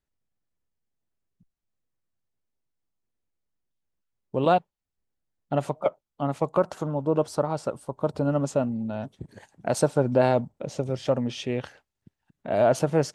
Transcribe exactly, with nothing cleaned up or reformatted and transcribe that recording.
والله انا فكر انا فكرت في الموضوع ده بصراحه. س- فكرت ان انا مثلا اسافر دهب، اسافر شرم الشيخ، اسافر